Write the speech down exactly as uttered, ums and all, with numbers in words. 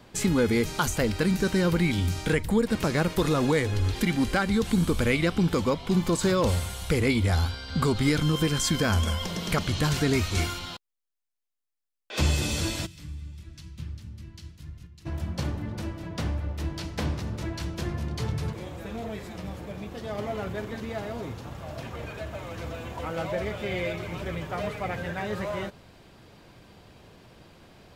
diecinueve hasta el treinta de abril. Recuerda pagar por la web tributario punto pereira punto gob punto co. Pereira, Gobierno de la Ciudad, Capital del Eje. ¿Nos permite llevarlo al albergue el día de hoy? Al albergue que implementamos para que nadie se quede.